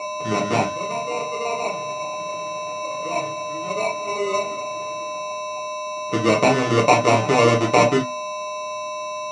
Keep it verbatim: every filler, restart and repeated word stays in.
Kegiatan yang dilepaskan oleh Bupati